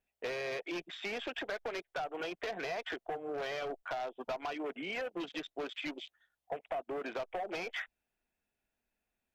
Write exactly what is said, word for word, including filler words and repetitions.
É, e se isso estiver conectado na internet, como é o caso da maioria dos dispositivos computadores atualmente,